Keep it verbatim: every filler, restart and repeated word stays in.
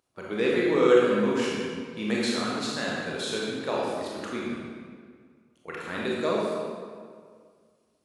But with every word and motion, he makes her understand that a certain gulf is between them. What kind of gulf?